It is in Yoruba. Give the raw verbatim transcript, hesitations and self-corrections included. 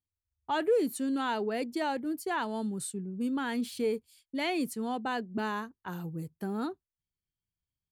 Ọdún Ìtúnu àwẹ̀ jẹ́ ọdún tí àwọn Mùsùlùmí máa ń ṣe lẹ́yìn tí wọ́n bá gba àwẹ̀ tán.